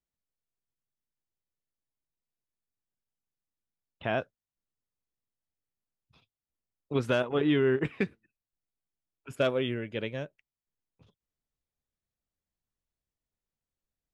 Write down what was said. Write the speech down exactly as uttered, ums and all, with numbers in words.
Cat? Was that what you were was that what you were getting at?